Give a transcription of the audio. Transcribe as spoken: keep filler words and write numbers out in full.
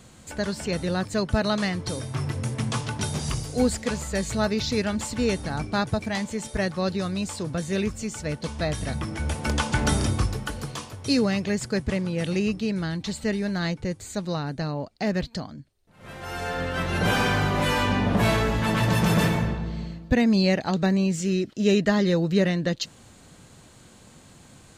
starosjedilaca u parlamentu. Uskrs se slavi širom svijeta, a Papa Francis predvodio misu u bazilici Svetog Petra. I u engleskoj premijer ligi Manchester United savladao Everton. Premijer Albanese je i dalje uvjeren da će